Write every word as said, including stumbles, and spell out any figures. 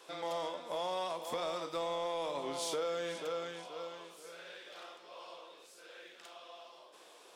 ما فردا حسین